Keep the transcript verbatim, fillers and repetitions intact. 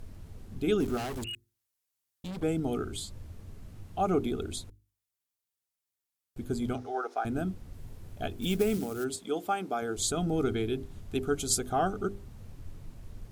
Daily Drive is eBay Motors. Auto dealers. Because you don't know where to find them? At eBay Motors, you'll find buyers so motivated they purchase a car or